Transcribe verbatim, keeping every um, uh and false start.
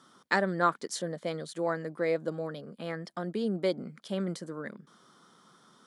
Adam knocked at Sir Nathaniel's door in the grey of the morning, and, on being bidden, came into the room.